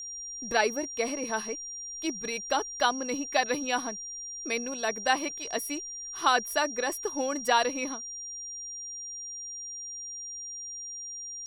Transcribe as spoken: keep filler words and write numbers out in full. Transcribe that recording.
Driver ਕਹਿ ਰਿਹਾ ਹੈ ਕੀ ਬ੍ਰੇਕਾਂ ਕੰਮ ਨਹੀਂ ਕਰ ਰਹੀਆਂ ਹਨ। ਮੈਨੂੰ ਲੱਗਦਾ ਹੈ ਕੀ ਅਸੀਂ ਹਾਦਸਾ ਗ੍ਰਸਤ ਹੋਣ ਜਾ ਰਹੇ ਹਾਂ।